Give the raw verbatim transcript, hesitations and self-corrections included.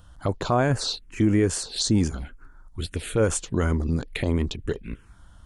how Caius Julius Caesar was the first Roman that came into Britain.